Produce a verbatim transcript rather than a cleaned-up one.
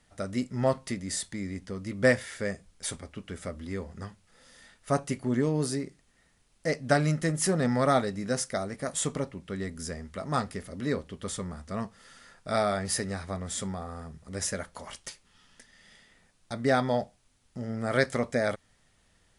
di motti di spirito, di beffe, soprattutto i fabliaux, no? Fatti curiosi e dall'intenzione morale didascalica soprattutto gli exempla, ma anche i fabliaux tutto sommato, no? Uh, insegnavano insomma ad essere accorti. Abbiamo un retroterra